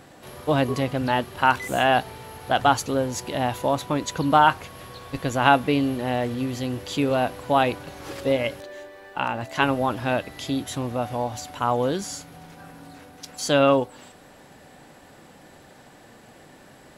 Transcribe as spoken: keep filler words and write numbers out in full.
Go ahead and take a med pack there. Let Bastila's uh, force points come back, because I have been uh, using Cure quite a bit, and I kind of want her to keep some of her force powers. So